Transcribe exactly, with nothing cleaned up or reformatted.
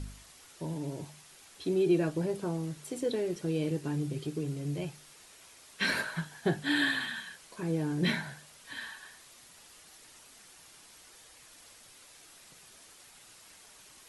어 비밀이라고 해서 치즈를 저희 애를 많이 먹이고 있는데 과연